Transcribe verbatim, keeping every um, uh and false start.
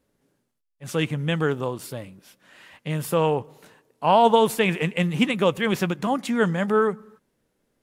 And so you can remember those things. And so all those things, and, and he didn't go through and he said, but don't you remember